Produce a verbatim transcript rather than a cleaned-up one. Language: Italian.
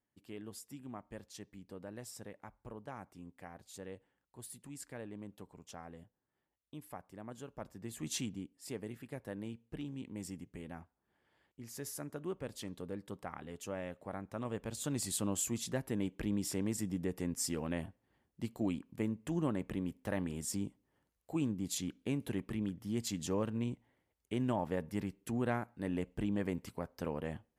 che lo stigma percepito dall'essere approdati in carcere costituisca l'elemento cruciale. Infatti la maggior parte dei suicidi si è verificata nei primi mesi di pena. Il sessantadue per cento del totale, cioè quarantanove persone, si sono suicidate nei primi sei mesi di detenzione, di cui ventuno nei primi tre mesi, quindici entro i primi dieci giorni e nove addirittura nelle prime ventiquattro ore.